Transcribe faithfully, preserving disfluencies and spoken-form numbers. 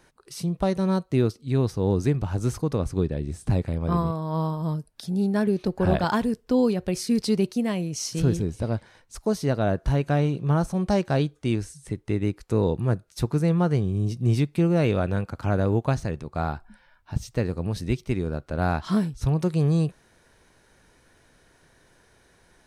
心配だなっていう要素を全部外すことがすごい大事です。大会までに。あ気になるところがあると、はい、やっぱり集中できないし。そうですそうです。だから少しだから大会マラソン大会っていう設定でいくと、まあ、直前までににじゅっキロぐらいはなんか体を動かしたりとか走ったりとかもしできてるようだったら、はい、その時に